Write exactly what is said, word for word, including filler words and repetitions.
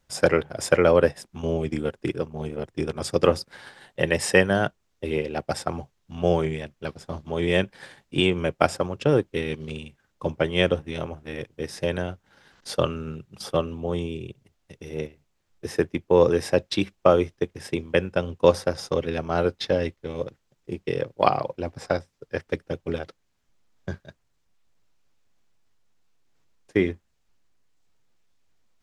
Hacer, hacer la obra es muy divertido, muy divertido. Nosotros en escena eh, la pasamos muy bien, la pasamos muy bien y me pasa mucho de que mis compañeros, digamos, de, de escena son, son muy eh, de ese tipo, de esa chispa, ¿viste? Que se inventan cosas sobre la marcha y que, y que wow, la pasas espectacular. Sí,